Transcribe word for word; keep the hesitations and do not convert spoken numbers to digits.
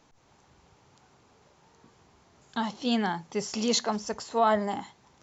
афина ты слишком сексуальная